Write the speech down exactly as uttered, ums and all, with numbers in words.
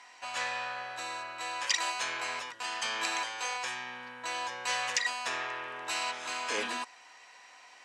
El